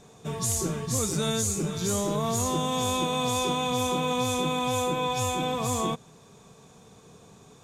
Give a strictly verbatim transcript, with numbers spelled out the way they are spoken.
زنجان